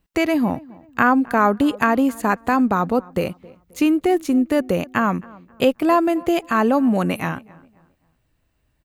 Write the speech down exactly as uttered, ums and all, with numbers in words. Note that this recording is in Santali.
ᱮᱱᱛᱮ ᱨᱮᱦᱚᱸ, ᱟᱢ ᱠᱟᱹᱣᱰᱤ ᱟᱹᱨᱤ ᱥᱟᱛᱟᱢ ᱵᱟᱵᱚᱫ ᱛᱮ ᱪᱤᱱᱛᱟᱹ ᱪᱤᱱᱛᱟᱹ ᱛᱮ ᱟᱢ ᱮᱠᱞᱟ ᱢᱮᱱᱛᱮ ᱟᱞᱚᱢ ᱢᱚᱱᱮᱜᱼᱟ ᱾